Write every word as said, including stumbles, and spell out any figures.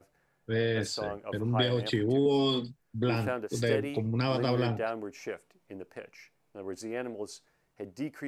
ves per un viejo chihuahua blanco, de, como una bata blanca.